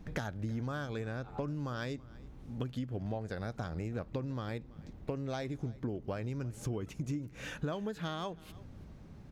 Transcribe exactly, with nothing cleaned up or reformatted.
อากาศดีมากเลยนะต้นไม้เมื่อกี้ผมมองจากหน้าต่างนี้แบบต้นไม้ต้นไร่ที่คุณปลูกไว้นี่มันสวยจริงๆแล้วเมื่อเช้า